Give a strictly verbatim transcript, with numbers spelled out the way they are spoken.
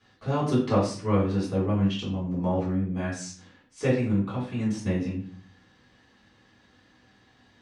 Clouds of dust rose as they rummaged along the mouldering mass, setting them coughing and sneezing.